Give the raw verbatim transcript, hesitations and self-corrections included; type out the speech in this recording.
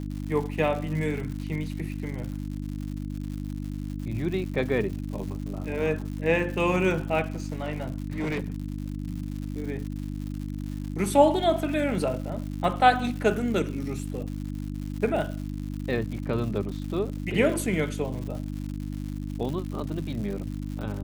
Yok ya, bilmiyorum. Kim, hiçbir fikrim yok. Yuri Gagarin olması lazım. Evet, evet doğru. Haklısın, aynen. Yuri. Yuri. Rus olduğunu hatırlıyorum zaten. Hatta ilk kadın da Rus'tu. Değil mi? Evet, ilk kadın da Rus'tu. Biliyor ee, musun yoksa onu da? Onun adını bilmiyorum. Ee,